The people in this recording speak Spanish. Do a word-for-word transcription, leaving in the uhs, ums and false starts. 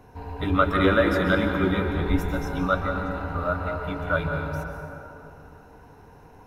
El material adicional incluye entrevistas, imágenes del rodaje y trailers.